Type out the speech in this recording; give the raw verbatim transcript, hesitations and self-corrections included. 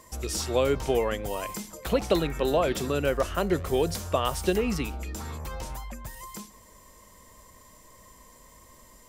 the slow, boring way. Click the link below to learn over one hundred chords fast and easy.